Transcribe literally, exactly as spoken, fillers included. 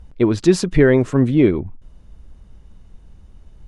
It was disappearing from view.